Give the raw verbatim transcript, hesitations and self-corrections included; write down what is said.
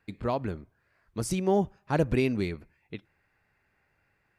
Big problem. Massimo had a brainwave. It